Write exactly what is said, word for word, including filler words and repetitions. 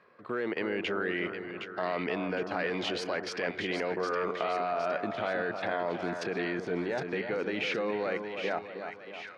grim imagery um, in the Titans just like stampeding over uh, entire towns and cities, and yeah, they go, they show like yeah.